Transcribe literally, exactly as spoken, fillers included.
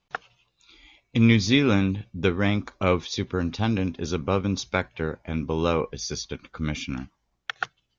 In New Zealand, the rank of Superintendent is above Inspector and below Assistant Commissioner.